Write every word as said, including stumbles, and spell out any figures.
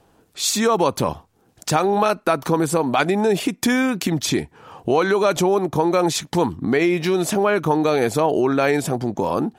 씨어버터, 장맛닷컴에서 맛있는 히트 김치, 원료가 좋은 건강식품 메이준 생활건강에서 온라인 상품권,